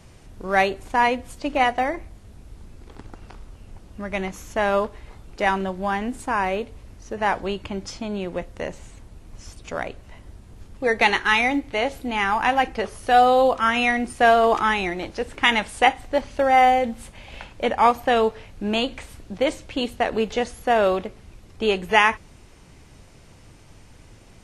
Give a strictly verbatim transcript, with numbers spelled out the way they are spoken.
right sides together. We're going to sew down the one side so that we continue with this stripe. We're going to iron this now. I like to sew, iron, sew, iron. It just kind of sets the threads. It also makes this piece that we just sewed the exact